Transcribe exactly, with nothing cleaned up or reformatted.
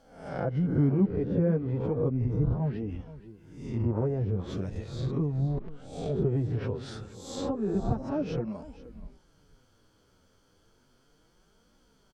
Dites-nous, chrétiens, nous étions comme des étrangers et des voyageurs sur la terre. Est-ce que vous concevez ces choses? Ce sont des passages seulement.